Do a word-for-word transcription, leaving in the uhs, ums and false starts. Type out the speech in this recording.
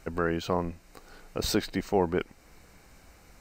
libraries on a sixty-four bit